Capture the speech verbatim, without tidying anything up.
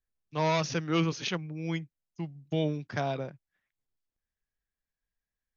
Nossa, meu salsicha é muito bom, cara.